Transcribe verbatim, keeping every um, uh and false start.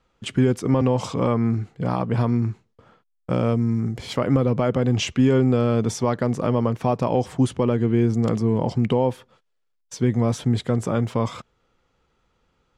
Ich spiele jetzt immer noch, ähm, ja, wir haben, ähm, ich war immer dabei bei den Spielen. Äh, das war ganz einfach, mein Vater auch Fußballer gewesen, also auch im Dorf. Deswegen war es für mich ganz einfach.